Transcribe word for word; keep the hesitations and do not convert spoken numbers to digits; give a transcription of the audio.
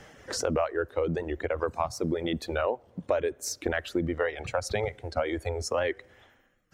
about your code than you could ever possibly need to know, but it can actually be very interesting. It can tell you things like,